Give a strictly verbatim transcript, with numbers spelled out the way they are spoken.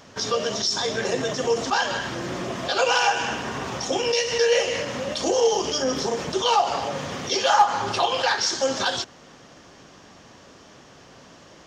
어떤지 사인을 했는지 모르지만 여러분 국민들이 두 눈을 부릅뜨고 이거 경각심을 가지고